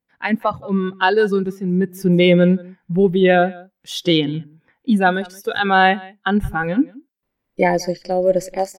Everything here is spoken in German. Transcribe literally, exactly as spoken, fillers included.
Einfach um alle so ein bisschen mitzunehmen, wo wir stehen. Isa, möchtest du einmal anfangen? Ja, also ich glaube, das Erste,